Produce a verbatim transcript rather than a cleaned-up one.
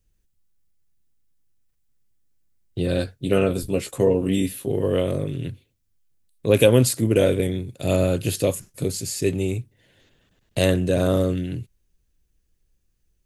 Yeah, you don't have as much coral reef or um like I went scuba diving uh just off the coast of Sydney and um